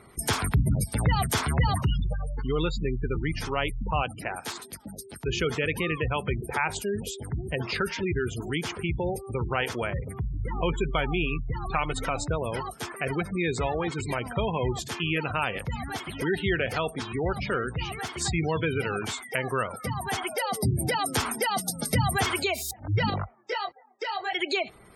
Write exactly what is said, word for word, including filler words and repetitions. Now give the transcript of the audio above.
You're listening to the Reach Right podcast, the show dedicated to helping pastors and church leaders reach people the right way. Hosted by me, Thomas Costello, and with me as always is my co-host, Ian Hyatt. We're here to help your church see more visitors and grow.